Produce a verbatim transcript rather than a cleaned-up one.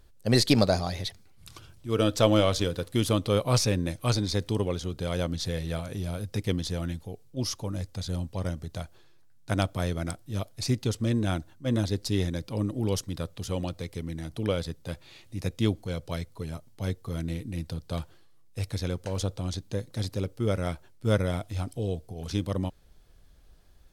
Ja mitäs Kimmo tähän aiheeseen? Juuri on samoja asioita, että kyllä se on tuo asenne, asenne sen turvallisuuteen ajamiseen ja, ja tekemiseen on niin kuin uskon, että se on parempi tä, tänä päivänä. Ja sitten jos mennään, mennään sitten siihen, että on ulosmitattu se oma tekeminen ja tulee sitten niitä tiukkoja paikkoja, paikkoja niin, niin tota, ehkä siellä jopa osataan sitten käsitellä pyörää, pyörää ihan ok. Siinä varmaan